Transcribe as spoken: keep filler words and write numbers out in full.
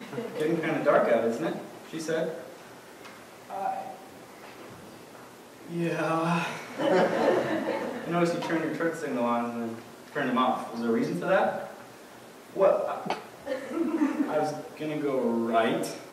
Getting kind of dark out, isn't it? She said. Uh, yeah. I noticed you turned your turn signal on and then turned them off. Was there a reason for that? Well, I was gonna go right.